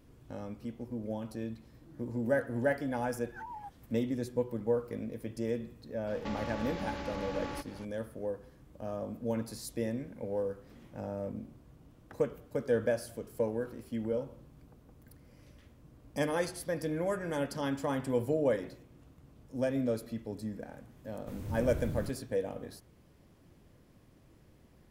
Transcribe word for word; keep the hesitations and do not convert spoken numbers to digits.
um, people who wanted, who, who, rec who recognized that maybe this book would work, and if it did, uh, it might have an impact on their legacies, and therefore um, wanted to spin or um, put, put their best foot forward, if you will. And I spent an inordinate amount of time trying to avoid letting those people do that. Um, I let them participate, obviously.